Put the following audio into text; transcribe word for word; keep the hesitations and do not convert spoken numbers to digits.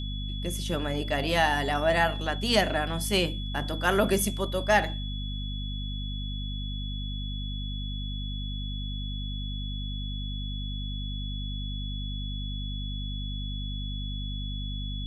qué sé yo, me dedicaría a labrar la tierra, no sé, a tocar lo que sí puedo tocar.